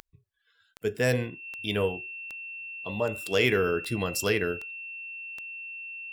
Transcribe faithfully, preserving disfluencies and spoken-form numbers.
But then, you know, a month later or two months later,